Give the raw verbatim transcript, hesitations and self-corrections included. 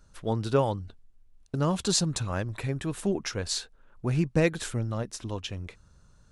wandered on, and after some time came to a fortress, where he begged for a night's lodging.